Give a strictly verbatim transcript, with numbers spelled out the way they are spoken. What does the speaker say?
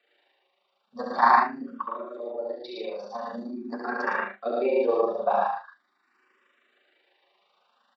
The fan goes over the chairs and the curtain again rolls back.